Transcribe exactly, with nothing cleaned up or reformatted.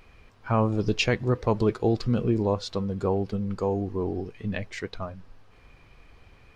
However, the Czech Republic ultimately lost on the golden goal rule in extra time.